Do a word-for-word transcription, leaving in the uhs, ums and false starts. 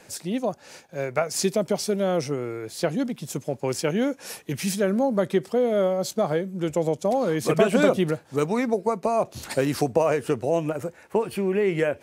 Ce livre, euh, bah, c'est un personnage euh, sérieux, mais qui ne se prend pas au sérieux, et puis finalement, bah, qui est prêt à, à se marrer de temps en temps, et c'est bah, pas incompatible. Bah, oui, pourquoi pas. Il ne faut pas se prendre... Faut, si vous voulez, il y a...